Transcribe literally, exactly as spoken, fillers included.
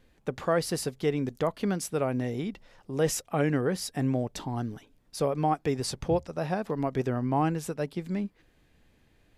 the process of getting the documents that I need less onerous and more timely. So it might be the support that they have, or it might be the reminders that they give me.